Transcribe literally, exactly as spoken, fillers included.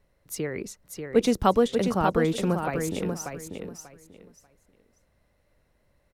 series, series which is published which in is collaboration, published in with, collaboration Vice with Vice News. News.